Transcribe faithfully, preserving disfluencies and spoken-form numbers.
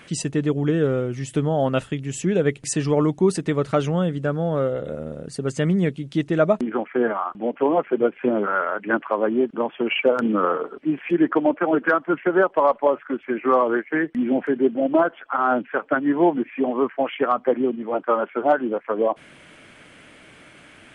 qui s'était déroulé euh, justement en Afrique du Sud avec ces joueurs locaux. C'était votre adjoint, évidemment, euh, Sébastien Migne, qui, qui était là-bas. Ils ont fait un bon tournoi. Sébastien a bien travaillé dans ce CHAN. Euh, ici, les commentaires ont été un peu sévères par rapport à ce que ces joueurs avaient fait. Ils ont fait des bons matchs à un certain niveau, mais si on veut franchir un palier au niveau international, il va falloir